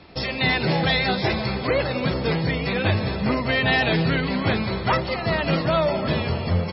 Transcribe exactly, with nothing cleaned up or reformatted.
And flares, reeling with the feeling, moving and a grooving, rocking and a rolling.